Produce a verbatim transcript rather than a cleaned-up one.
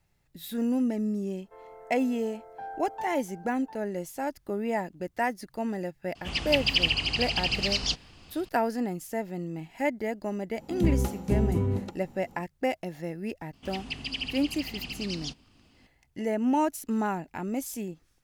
zu numemie eye wotae zi gbãtɔ le South Korea gbetadukɔ me le ƒe akpe eve kple adre two thousand seven me heɖe egɔme ɖe Inglisigbe me le ƒe akpe eve wuiatɔ̃ twenty fifteen me le Mont Mal, ame si